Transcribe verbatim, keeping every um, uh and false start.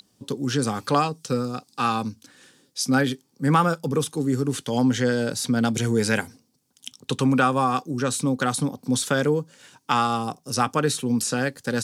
To už je základ a snaž... my máme obrovskou výhodu v tom, že jsme na břehu jezera. To tomu dává úžasnou, krásnou atmosféru a západy slunce, které